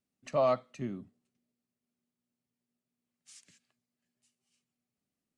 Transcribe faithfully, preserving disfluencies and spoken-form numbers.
talk to?